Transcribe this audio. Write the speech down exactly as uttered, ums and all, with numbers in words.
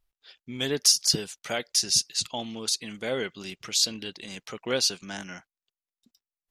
Meditative practice is almost invariably presented in a progressive manner.